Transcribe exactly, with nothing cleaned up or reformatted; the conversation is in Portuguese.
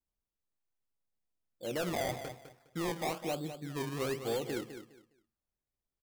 Ela é massa. E eu faço lá desse vídeo do Harry Potter.